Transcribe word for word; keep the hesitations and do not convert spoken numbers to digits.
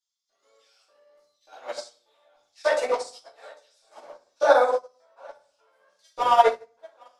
Hello. Bye.